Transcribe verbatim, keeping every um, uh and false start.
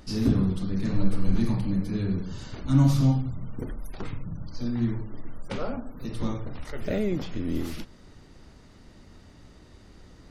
autour desquels on a pu rêver quand on était euh, un enfant. Salut Léo. Ça va? Et toi? Hey, Jimmy.